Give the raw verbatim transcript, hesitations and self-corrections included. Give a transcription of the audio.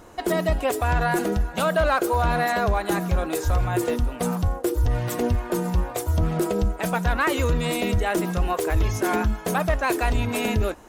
Tede ke paran nyodo la kuare wanyakiro ni soma tetunga epatana yuni jazi tomo kanisa babeta kanini do